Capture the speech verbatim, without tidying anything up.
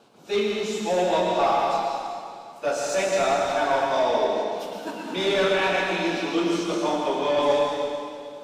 Things fall apart. The centre cannot hold. Mere anarchy is loosed upon the world.